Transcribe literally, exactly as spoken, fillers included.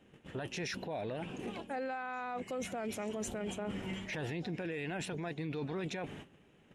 La ce școală? La Constanța, în Constanța. Și ați venit în pelerinaj tocmai din Dobrogea